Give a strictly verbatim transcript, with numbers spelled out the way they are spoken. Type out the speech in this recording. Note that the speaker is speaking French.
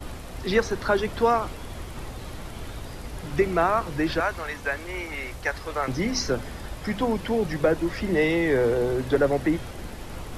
Je veux dire, cette trajectoire démarre déjà dans les années quatre-vingt-dix, plutôt autour du bas Dauphiné, euh, de l'avant-pays